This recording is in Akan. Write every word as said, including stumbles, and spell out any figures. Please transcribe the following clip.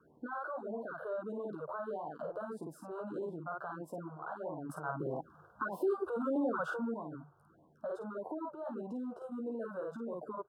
n'aka ụmụ kakra bi ne de kwaeɛ a ɛda nsutene ne ehi baka ntɛm no ayɛ wɔn tenabea. Afe mpenu ne nwɔtwe mu no, adwumakuo bi a ne din de Unilever adwumakuo